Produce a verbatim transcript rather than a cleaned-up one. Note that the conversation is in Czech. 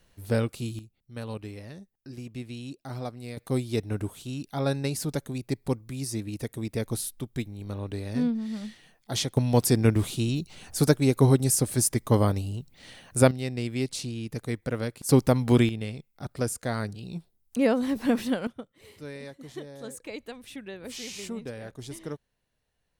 velký melodie, líbivý a hlavně jako jednoduchý, ale nejsou takový ty podbízivý, takový ty jako stupidní melodie, mm-hmm. až jako moc jednoduchý, jsou takový jako hodně sofistikovaný. Za mě největší takový prvek jsou tamburíny a tleskání. Jo, to je pravda, no. To je jakože... Tleskají tam všude. Všude, jakože skoro